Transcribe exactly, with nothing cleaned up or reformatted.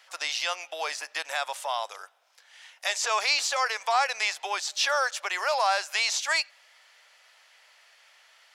for these young boys that didn't have a father. And so he started inviting these boys to church, but he realized these street